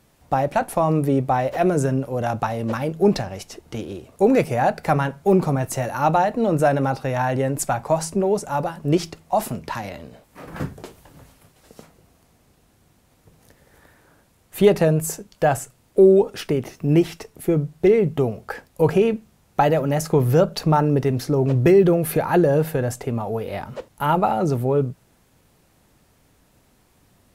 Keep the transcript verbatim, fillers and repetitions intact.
Bei Plattformen wie bei Amazon oder bei mein Unterricht punkt de. Umgekehrt kann man unkommerziell arbeiten und seine Materialien zwar kostenlos, aber nicht offen teilen. Viertens, das O steht nicht für Bildung. Okay, bei der UNESCO wirbt man mit dem Slogan Bildung für alle für das Thema O E R. Aber sowohl